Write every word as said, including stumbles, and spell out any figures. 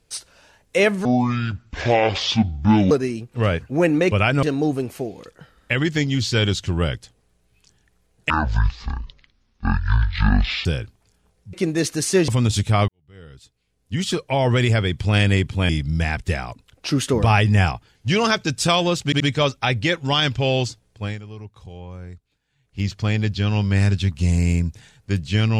every possibility right. when making but I know, moving forward. Everything you said is correct. Everything that you just said. Making this decision from the Chicago Bears, you should already have a plan A, plan B mapped out. True story. By now. You don't have to tell us because I get Ryan Poles playing a little coy. He's playing the general manager game. The general